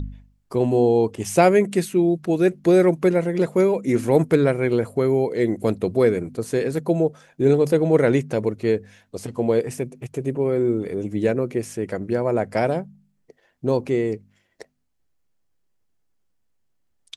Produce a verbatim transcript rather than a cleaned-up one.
como que saben que su poder puede romper las reglas de juego y rompen las reglas de juego en cuanto pueden. Entonces, eso es como, yo lo encontré como realista, porque, no sé, como ese, este tipo del, el villano que se cambiaba la cara, no, que